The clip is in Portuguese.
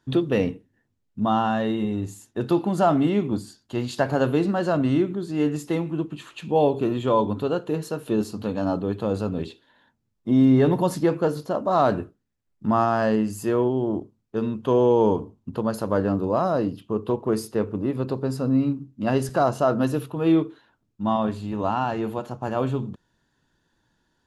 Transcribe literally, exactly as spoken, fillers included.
Muito bem. Mas eu tô com uns amigos que a gente tá cada vez mais amigos e eles têm um grupo de futebol que eles jogam toda terça-feira, se não tô enganado, oito horas da noite. E eu não conseguia por causa do trabalho. Mas eu, eu não tô, não tô mais trabalhando lá e, tipo, eu tô com esse tempo livre, eu tô pensando em, em arriscar, sabe? Mas eu fico meio mal de ir lá e eu vou atrapalhar o jogo.